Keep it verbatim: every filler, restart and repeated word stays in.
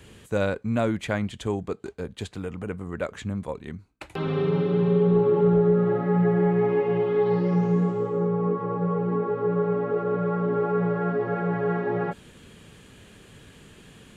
the no change at all, but uh, just a little bit of a reduction in volume.